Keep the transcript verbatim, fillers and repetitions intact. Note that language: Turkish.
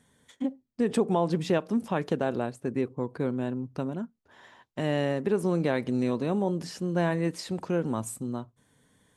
De çok malcı bir şey yaptım fark ederlerse diye korkuyorum yani muhtemelen. Ee, biraz onun gerginliği oluyor ama onun dışında yani iletişim kurarım aslında.